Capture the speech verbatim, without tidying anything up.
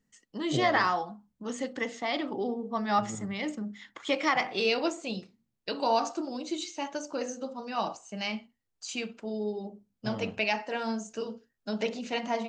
No É. geral, você prefere o home office Uhum. mesmo? Porque, cara, eu, assim, eu gosto muito de certas coisas do home office, né? Tipo, não ter que Uhum. pegar trânsito, não ter que enfrentar